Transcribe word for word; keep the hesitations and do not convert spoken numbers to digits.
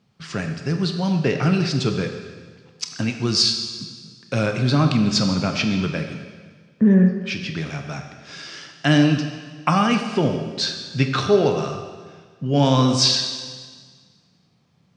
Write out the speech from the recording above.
friend. There was one bit, I only listened to a bit, and it was, uh, he was arguing with someone about Shamima Begum. Mm. Should she be allowed back? And I thought the caller was